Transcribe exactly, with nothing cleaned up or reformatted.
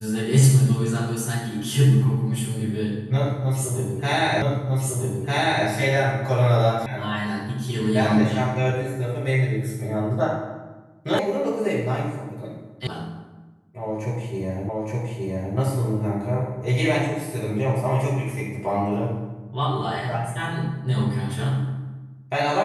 Yüzüne geçmedi, o yüzden böyle sanki iki yıllık okumuşum gibi Na- Nasıl? hissettim. He, na- nasıl? Hissettim. He, şeyden, koronadan. He. Aynen iki yılı Ben de şu yandı. an dördüncü sınıfım, benim de bir kısmı yandı da. Ne? Burada dokuz Eylül hangisi okudun? Ben O çok iyi ya. O çok iyi ya. Nasıl oldu kanka? Ege'yi ben çok istedim biliyor musun? Ama çok yüksekti puanları. vallahi ya. Ben, sen ne okuyorsun şu an? ben